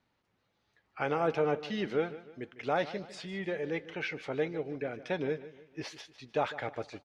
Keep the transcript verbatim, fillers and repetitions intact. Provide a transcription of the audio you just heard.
Eine Alternative mit gleichem Ziel der elektrischen Verlängerung der Antenne ist die Dachkapazität.